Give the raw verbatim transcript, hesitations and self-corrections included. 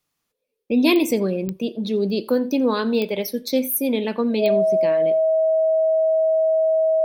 Negli anni seguenti, Judy continuò a mietere successi nella commedia musicale.